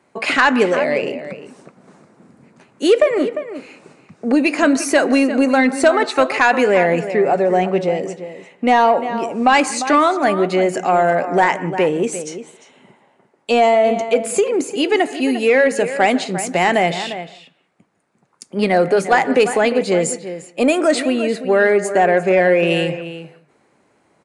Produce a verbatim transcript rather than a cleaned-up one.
vocabulary. Even, Even we become so, we, we learn so much vocabulary through other languages. Now, my strong languages are Latin-based, and it seems even a few years of French and Spanish, you know, those Latin-based languages, in English we use words that are very